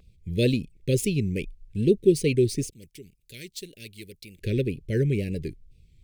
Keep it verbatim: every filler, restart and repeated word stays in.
வலி, பசியின்மை, லுகோசைடோசிஸ் மற்றும் காய்ச்சல் ஆகியவற்றின் கலவை பழமையானது.